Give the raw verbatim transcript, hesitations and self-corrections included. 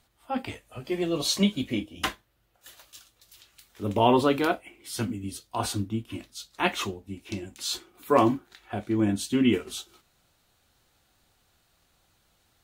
Fuck it. I'll give you a little sneaky peeky. For the bottles I got, he sent me these awesome decants. Actual decants from Happy Land Studios.